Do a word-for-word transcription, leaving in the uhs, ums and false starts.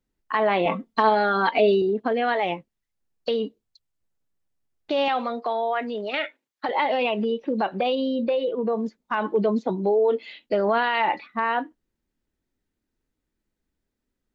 อะไรอ่ะเออไอเขาเรียกว่าอะไรอ่ะไอแก้วมังกรอย่างเงี้ยเขาเออเอออย่างดีคือแบบได้ได้อุดมความอุดมสมบูรณ์หรือว่าทับ